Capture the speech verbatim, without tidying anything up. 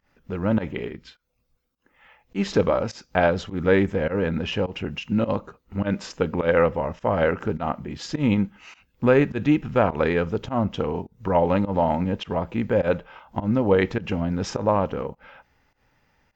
The Renegades East of us, as we lay there in the sheltered nook whence the glare of our fire could not be seen, lay the deep valley of the Tonto, brawling along its rocky bed on the way to join the Salado.